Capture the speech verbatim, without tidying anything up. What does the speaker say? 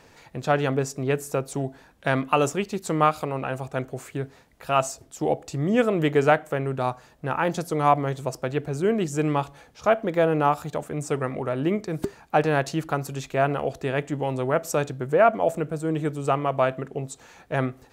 entscheide dich am besten jetzt dazu, alles richtig zu machen und einfach dein Profil krass zu optimieren. Wie gesagt, wenn du da eine Einschätzung haben möchtest, was bei dir persönlich Sinn macht, schreib mir gerne eine Nachricht auf Instagram oder LinkedIn. Alternativ kannst du dich gerne auch direkt über unsere Webseite bewerben auf eine persönliche Zusammenarbeit mit uns. Ähm,